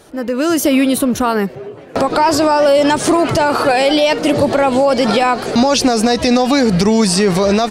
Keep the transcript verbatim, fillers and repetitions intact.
Надивилися юні сумчани. Показували на фруктах електрику проводять, як. Можна знайти нових друзів,